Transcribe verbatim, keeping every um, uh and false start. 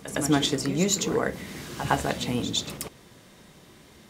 as much as you used to, or has that changed?